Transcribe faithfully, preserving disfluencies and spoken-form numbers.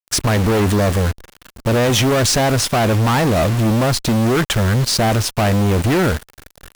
my brave lover. But as you are satisfied of my love, you must in your turn satisfy me of your.